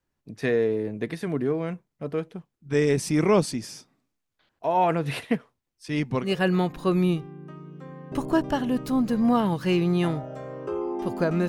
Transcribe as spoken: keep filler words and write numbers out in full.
Se- ¿De qué se murió, weón? A todo esto. De cirrosis. Oh, no te creo. Sí, porque Généralement promu. Pourquoi parle-t-on de moi en réunion? Pourquoi me